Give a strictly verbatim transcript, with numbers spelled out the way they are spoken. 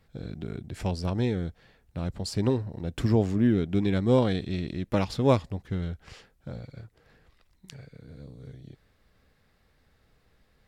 euh, de, des forces armées, euh, la réponse est non. On a toujours voulu donner la mort et, et, et pas la recevoir. Donc, euh, euh, euh,